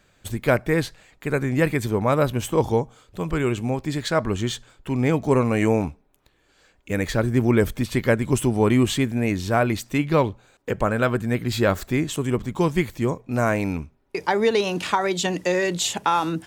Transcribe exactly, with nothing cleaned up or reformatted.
διαγνωστικά τεστ κατά τη διάρκεια της εβδομάδας με στόχο τον περιορισμό της εξάπλωσης του νέου κορονοϊού. Η ανεξάρτητη βουλευτής και κατοίκος του Βορείου Σίδνεϊ, Ζάλι Στίγκαλ, επανέλαβε την έκκληση αυτή στο τηλεοπτικό δίκτυο Nine. I really encourage and urge um,